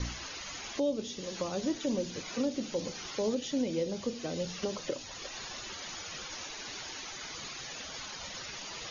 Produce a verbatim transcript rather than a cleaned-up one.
Površinu baze ćemo izračunati pomoću površine jednakostranačnog trokutanja.